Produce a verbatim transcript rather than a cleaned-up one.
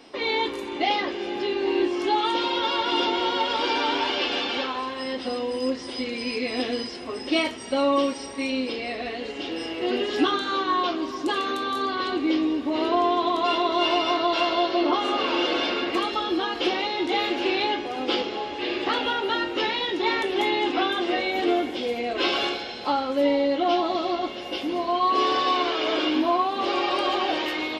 Forget those fears and smile, smile you won't. Come on, my friend, and give a little. Come on, my friend, and live a little, give a little more and more.